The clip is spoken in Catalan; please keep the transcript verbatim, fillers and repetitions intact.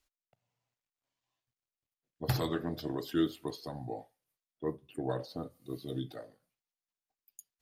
L'estat de conservació és bastant bo, tot i trobar-se deshabitada.